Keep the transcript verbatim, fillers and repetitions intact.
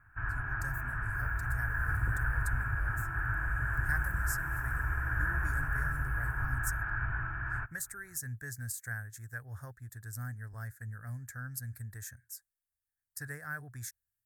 will definitely help to catapult you to ultimate wealth, happiness, and freedom. We will be unveiling the right mindset, mysteries and business strategy that will help you to design your life in your own terms and conditions. Today I will be